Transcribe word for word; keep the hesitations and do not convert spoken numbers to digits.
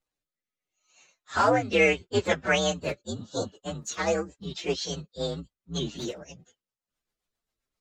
Hollander is a brand of infant and child nutrition in New Zealand.